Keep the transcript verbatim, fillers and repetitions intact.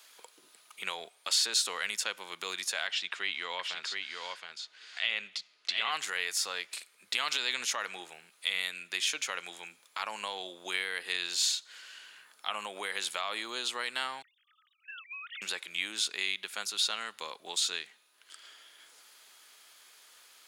you know, assist or any type of ability to actually create your offense. Create your offense. And DeAndre, it's like DeAndre, they're gonna try to move him, and they should try to move him. I don't know where his, I don't know where his value is right now. Teams that can use a defensive center, but we'll see.